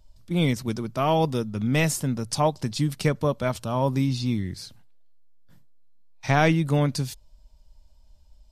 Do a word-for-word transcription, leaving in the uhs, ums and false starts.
experience with with all the, the mess and the talk that you've kept up after all these years, how are you going to